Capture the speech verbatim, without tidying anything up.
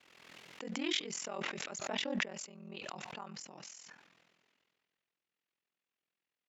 The dish is served with a special dressing made of plum sauce.